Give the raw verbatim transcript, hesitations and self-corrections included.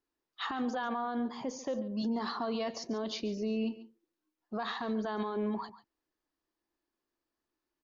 همزمان حس بی نهایت ناچیزی و همزمان محبت